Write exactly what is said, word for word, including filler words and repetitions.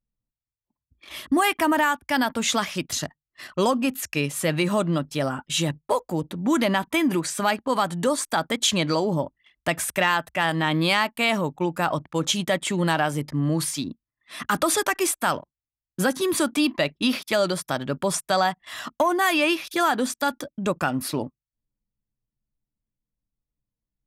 Moje kamarádka na to šla chytře. Logicky se vyhodnotila, že pokud bude na Tinderu swipovat dostatečně dlouho, tak zkrátka na nějakého kluka od počítačů narazit musí. A to se taky stalo. Zatímco týpek ji chtěl dostat do postele, ona jej chtěla dostat do kanclu.